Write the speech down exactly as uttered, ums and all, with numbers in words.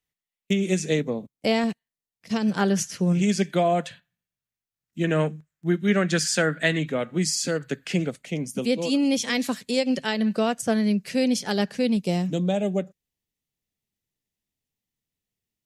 He is able. Er kann alles tun. He's a God, you know, we, we don't just serve any God. We serve the King of Kings, the Wir Lord. dienen nicht einfach irgendeinem Gott, sondern dem König aller Könige. No matter what